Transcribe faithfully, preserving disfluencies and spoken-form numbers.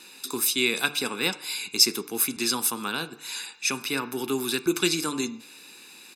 Escoffier à Pierrevert, et c'est au profit des enfants malades. Jean-Pierre Bourdeau, vous êtes le président des